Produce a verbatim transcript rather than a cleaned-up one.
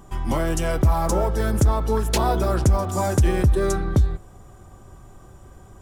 Мы не торопимся, пусть подождет водитель.